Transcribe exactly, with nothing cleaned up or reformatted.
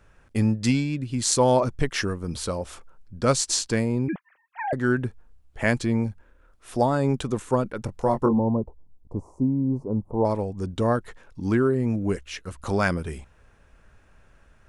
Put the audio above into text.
Indeed, he saw a picture of himself, dust-stained, haggard, panting, flying to the front at the proper moment to seize and throttle the dark, leering witch of calamity.